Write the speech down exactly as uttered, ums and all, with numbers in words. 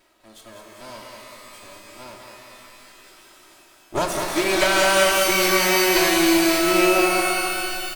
واختلاف